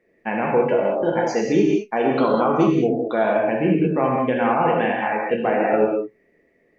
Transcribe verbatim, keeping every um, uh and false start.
à, nó hỗ trợ, tức Hải sẽ viết, Hải yêu cầu nó viết một uh, Hải viết một cái prompt cho nó để mà Hải trình bày là ừ,